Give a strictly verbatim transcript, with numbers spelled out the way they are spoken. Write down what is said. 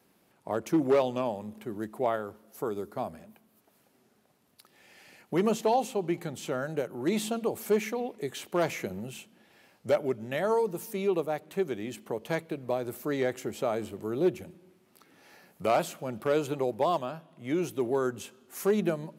are too well known to require further comment. We must also be concerned at recent official expressions that would narrow the field of activities protected by the free exercise of religion. Thus, when President Obama used the words freedom